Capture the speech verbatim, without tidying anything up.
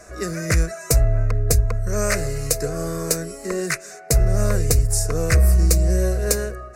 Yeah, yeah. Ride on, yeah. Lights off, yeah.